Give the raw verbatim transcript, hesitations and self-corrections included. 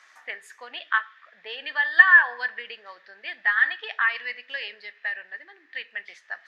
తెలుసుకొని దేనివల్ల over bleeding అవుతుంది, దానికి ఆయుర్వేదిక్లో ఏం చెప్పారు అన్నది మనం ట్రీట్మెంట్ ఇస్తాం.